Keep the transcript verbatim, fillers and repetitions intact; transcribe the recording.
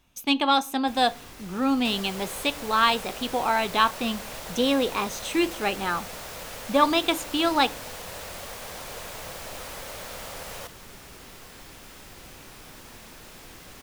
Just think about some of the grooming and the sick lies that people are adopting daily as truth right now. They'll make us feel like